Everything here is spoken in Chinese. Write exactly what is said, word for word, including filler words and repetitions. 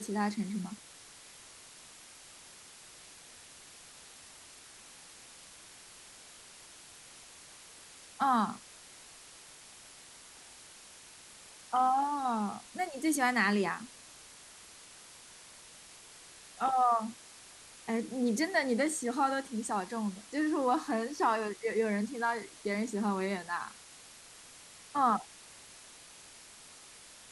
其他城市吗？嗯。哦，那你最喜欢哪里啊？哦，哎，你真的你的喜好都挺小众的，就是我很少有有有人听到别人喜欢维也纳。嗯，